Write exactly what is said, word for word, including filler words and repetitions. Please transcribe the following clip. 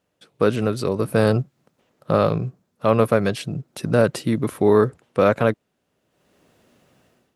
Legend of Zelda fan. Um, I don't know if I mentioned to that to you before, but I kind of